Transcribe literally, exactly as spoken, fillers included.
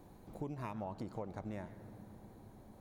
คุณหาหมอกี่คนครับเนี่ย